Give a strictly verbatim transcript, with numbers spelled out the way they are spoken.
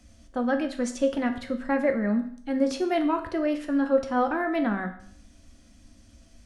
The luggage was taken up to a private room, and the two men walked away from the hotel arm in arm.